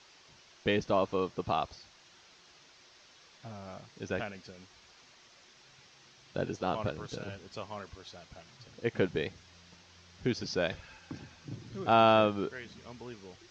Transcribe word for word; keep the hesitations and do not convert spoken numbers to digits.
based off of the Pops. Uh, is that Pennington? That is not Pennington. It's a hundred percent Pennington. It could be. Who's to say? Um, crazy, unbelievable.